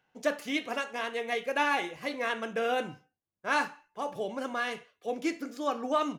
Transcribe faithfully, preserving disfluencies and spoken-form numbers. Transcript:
จะทีทพนักงานยังไงก็ได้ให้งานมันเดินนะเพราะผมทำไมผมคิดถึงส่วนรวม